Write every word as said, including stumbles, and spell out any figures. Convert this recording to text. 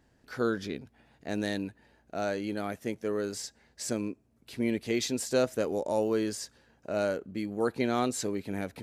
encouraging. And then, uh, you know, I think there was some communication stuff that we'll always uh, be working on so we can have